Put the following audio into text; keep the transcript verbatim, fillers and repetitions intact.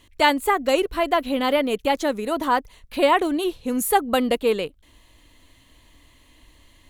त्यांचा गैरफायदा घेणाऱ्या नेत्याच्या विरोधात खेळाडूंनी हिंसक बंड केले.